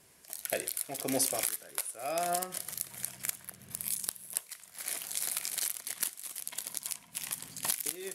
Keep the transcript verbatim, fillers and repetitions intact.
Allez, on commence par déballer ça. Et